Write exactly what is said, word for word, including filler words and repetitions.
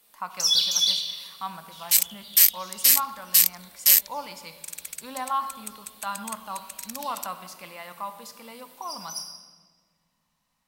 hakeutuisivat, jos ammatinvaihdos nyt olisi mahdollinen ja miksei olisi. Yle Lahti jututtaa nuorta, nuorta opiskelijaa, joka opiskelee jo kolmatta